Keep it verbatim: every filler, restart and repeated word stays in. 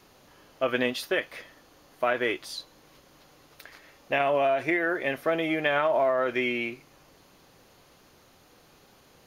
of an inch thick, five eighths. Now uh, here in front of you now are the